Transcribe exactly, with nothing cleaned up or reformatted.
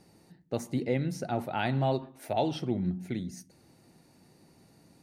dass die Ems auf einmal falsch rum fließt.